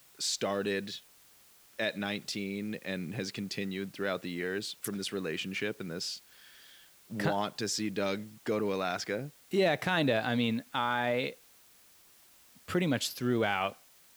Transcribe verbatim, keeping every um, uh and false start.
started at nineteen and has continued throughout the years from this relationship and this want to see Doug go to Alaska? Yeah, kind of. I mean, I pretty much throughout